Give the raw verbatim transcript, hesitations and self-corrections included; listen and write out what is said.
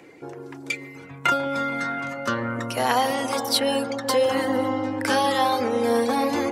Geldi çöktü karanlığım.